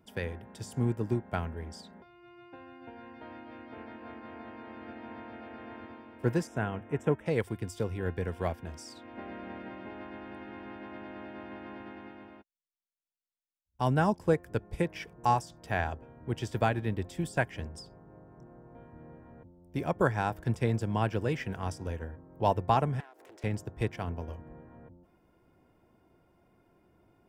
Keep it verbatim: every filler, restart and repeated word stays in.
fade to smooth the loop boundaries. For this sound, it's okay if we can still hear a bit of roughness. I'll now click the Pitch Osc tab, which is divided into two sections. The upper half contains a modulation oscillator, while the bottom half contains the pitch envelope.